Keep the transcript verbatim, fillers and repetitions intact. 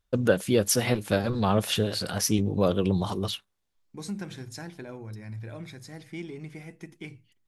ابدا فيه اتسحل، فاهم؟ ما اعرفش اسيبه بقى غير لما اخلصه. بص انت مش هتتسهل في الاول، يعني في الاول مش هتسهل فيه، لان في حته ايه،